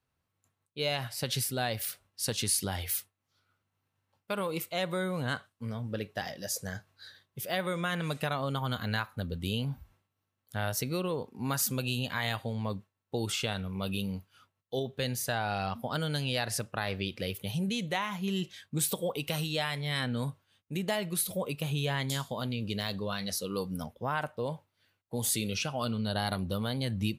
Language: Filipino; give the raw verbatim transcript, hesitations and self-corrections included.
Yeah, such is life. Such is life. Pero if ever nga, no, balik tayo, last na. If ever man na magkaroon ako ng anak na bading, uh, siguro mas magiging ayaw kong mag-post siya, no, maging open sa kung ano nangyayari sa private life niya. Hindi dahil gusto kong ikahiya niya, no? Hindi dahil gusto kong ikahiya niya kung ano yung ginagawa niya sa loob ng kwarto, kung sino siya, kung anong nararamdaman niya deep